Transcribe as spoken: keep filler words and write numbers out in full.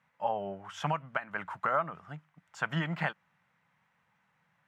Og så måtte man vel kunne gøre noget, ikke? Så vi indkaldte